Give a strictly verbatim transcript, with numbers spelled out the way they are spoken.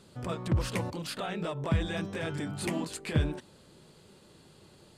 Über Stock und Stein, dabei lernt er den Tod kennen.